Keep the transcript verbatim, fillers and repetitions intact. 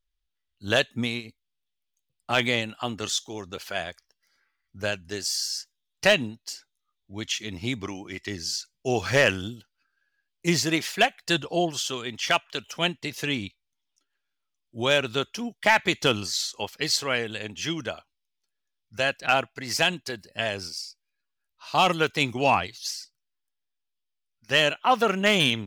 Let me again underscore the fact that this tent, which in Hebrew it is ohel, is reflected also in chapter twenty-three, where the two capitals of Israel and Judah that are presented as harloting wives, their other name